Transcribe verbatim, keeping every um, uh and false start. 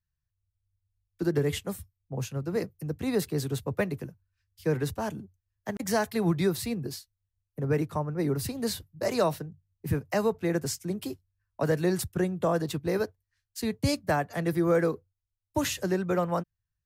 to the direction of motion of the wave. In the previous case, it was perpendicular. Here it is parallel. And exactly would you have seen this in a very common way? You would have seen this very often if you've ever played with a slinky or that little spring toy that you play with. So you take that, and if you were to push a little bit on one,